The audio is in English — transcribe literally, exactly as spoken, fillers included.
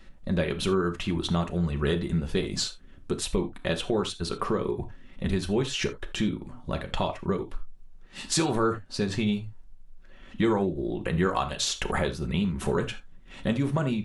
and I observed he was not only red in the face, but spoke as hoarse as a crow, and his voice shook, too, like a taut rope. "Silver," says he, "you're old, and you're honest, or has the name for it, and you've money